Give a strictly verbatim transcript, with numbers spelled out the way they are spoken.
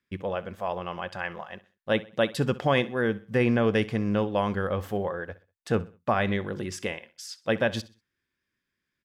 people I've been following on my timeline. Like, like to the point where they know they can no longer afford to buy new release games. Like that just